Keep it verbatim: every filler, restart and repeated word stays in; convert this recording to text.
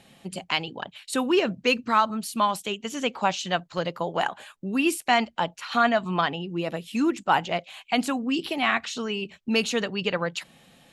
to anyone. So we have big problems, small state. This is a question of political will. We spend a ton of money. We have a huge budget. And so we can actually make sure that we get a return